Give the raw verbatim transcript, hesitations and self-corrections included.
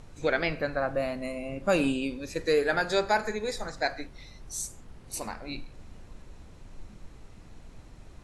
Sicuramente andrà bene. Poi siete, la maggior parte di voi sono esperti. S- Insomma,